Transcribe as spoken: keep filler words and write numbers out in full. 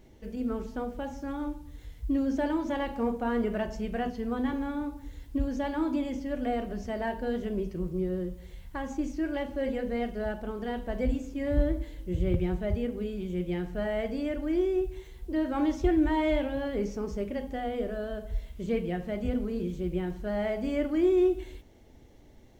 Dimanche sans façon, nous allons à la campagne, bras dessus, bras dessus mon amant. Nous allons dîner sur l'herbe, c'est là que je m'y trouve mieux. Assis sur les feuilles vertes, à prendre un pas délicieux. J'ai bien fait dire oui, j'ai bien fait dire oui, devant monsieur le maire et son secrétaire. J'ai bien fait dire oui, j'ai bien fait dire oui.